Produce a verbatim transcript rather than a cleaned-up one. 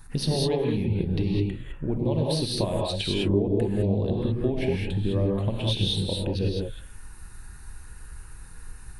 His whole revenue, indeed, would not have sufficed to reward them all in proportion to their own consciousness of desert.